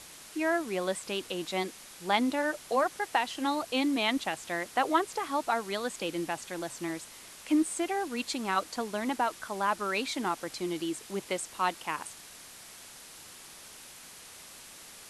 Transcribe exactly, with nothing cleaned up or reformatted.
If you're a real estate agent, lender, or professional in Manchester that wants to help our real estate investor listeners, consider reaching out to learn about collaboration opportunities with this podcast.